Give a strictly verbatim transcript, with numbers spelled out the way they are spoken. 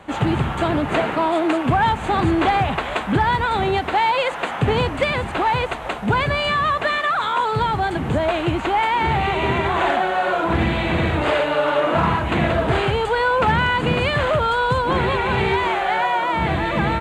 The streets gonna take on the world someday. Blood on your face, big disgrace, waving your banner all over the place. Yeah, we will rock you. We will rock you. Yeah.